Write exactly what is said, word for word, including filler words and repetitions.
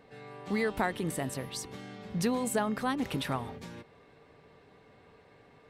rear parking sensors, dual zone climate control,